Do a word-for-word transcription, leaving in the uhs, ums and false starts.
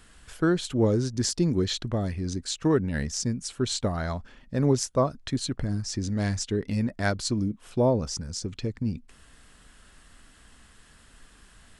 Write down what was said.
First was distinguished by his extraordinary sense for style and was thought to surpass his master in absolute flawlessness of technique.